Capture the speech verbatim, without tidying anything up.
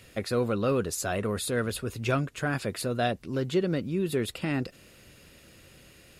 overload a site or service with junk traffic so that legitimate users can't